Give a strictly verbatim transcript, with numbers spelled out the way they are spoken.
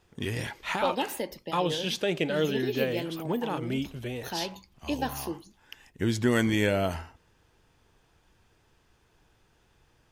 Yeah. How, Pendant cette période, I was just thinking earlier today, like, when did I meet Vince? Prague et oh, Varsovie. Wow. It was during the uh,